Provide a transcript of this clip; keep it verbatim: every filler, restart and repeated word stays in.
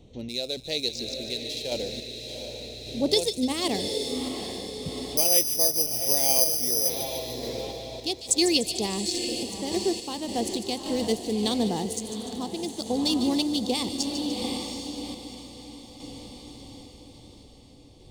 when the other Pegasus begin to shudder. What does it matter? Twilight Sparkle's brow furrowed. Get serious, Dash. It's better for five of us to get through this than none of us. Coughing is the only warning we get.